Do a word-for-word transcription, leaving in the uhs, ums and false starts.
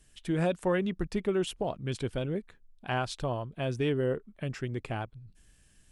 "To head for any particular spot, Mister Fenwick?" asked Tom as they were entering the cabin.